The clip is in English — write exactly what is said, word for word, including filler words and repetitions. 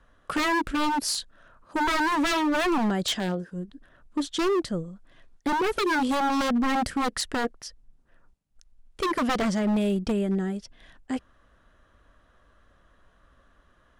Crown Prince, whom I knew very well in my childhood, was gentle, and nothing in him led one to expect. Think of it as I may, day and night, I